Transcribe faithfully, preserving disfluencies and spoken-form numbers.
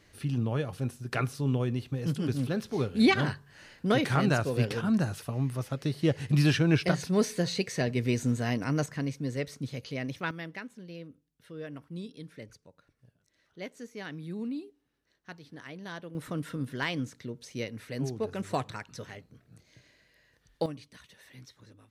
viel neu, auch wenn es ganz so neu nicht mehr ist. Du bist Flensburgerin. Ja, ne? Neu Wie kam das? Wie kam das? Warum, was hat dich hier in diese schöne Stadt? Es muss das Schicksal gewesen sein. Anders kann ich es mir selbst nicht erklären. Ich war in meinem ganzen Leben früher noch nie in Flensburg. Letztes Jahr im Juni hatte ich eine Einladung von fünf Lions Clubs hier in Flensburg, oh, einen Vortrag zu halten. Und ich dachte, Flensburg, aber